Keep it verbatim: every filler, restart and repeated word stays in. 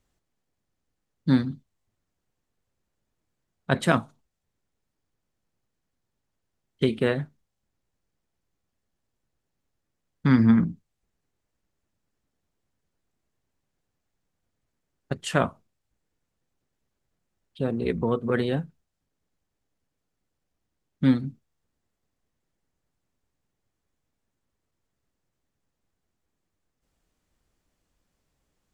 हम्म। अच्छा। ठीक है। हम्म हम्म। अच्छा। चलिए बहुत बढ़िया। हम्म।